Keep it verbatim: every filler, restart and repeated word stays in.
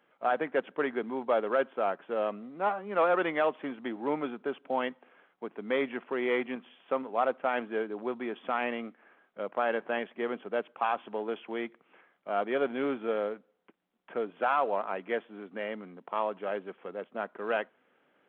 I think that's a pretty good move by the Red Sox. Um, not, you know, everything else seems to be rumors at this point with the major free agents. Some, a lot of times there, there will be a signing uh, prior to Thanksgiving, so that's possible this week. Uh, the other news, uh, Tozawa, I guess is his name, and apologize if uh, that's not correct.